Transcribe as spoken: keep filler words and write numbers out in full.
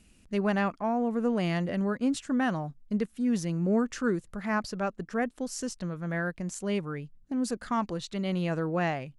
They went out all over the land and were instrumental in diffusing more truth perhaps about the dreadful system of American slavery than was accomplished in any other way.